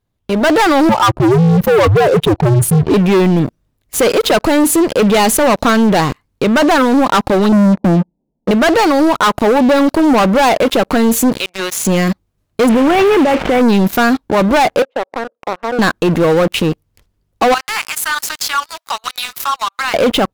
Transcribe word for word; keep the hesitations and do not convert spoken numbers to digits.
ibada no ho akɔwu fo wɔ bra etwa kwansin aduonu sɛ etwa kwansin aduasa wɔ kwanda ibada no ho akɔwu nyi ibada no ho akɔwu benkum wɔ bra etwa kwansin aduosia eziwenyi bɛtɛ nyimfa wɔ bra etwa kwan ɔha na aduowɔtwe ɔwɔ da isan so kyɛ ho kɔwu nyimfa wɔ bra etwa